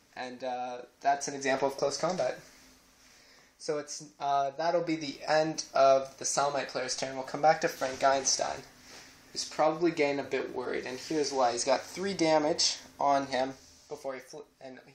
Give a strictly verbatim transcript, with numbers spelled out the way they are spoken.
And uh, that's an example of close combat. So it's uh, that'll be the end of the Salamite player's turn. We'll come back to Frank Einstein, who's probably getting a bit worried, and here's why. He's got three damage on him before he fl- and